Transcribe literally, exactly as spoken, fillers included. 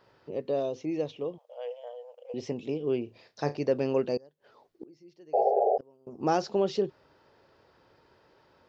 একটা সিরিজ আসলো রিসেন্টলি, ওই খাকি দ্য বেঙ্গল টাইগার। ওই সিরিজটা দেখেছিলাম এবং মাস কমার্শিয়াল